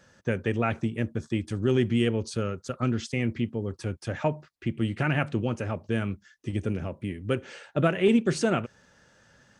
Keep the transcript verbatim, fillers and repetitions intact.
that they lack the empathy to really be able to, to understand people or to, to help people. You kind of have to want to help them to get them to help you. But about eighty percent of it